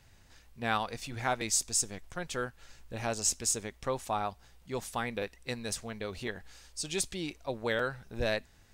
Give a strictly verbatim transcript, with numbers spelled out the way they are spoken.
Now, if you have a specific printer that has a specific profile, you'll find it in this window here. So just be aware that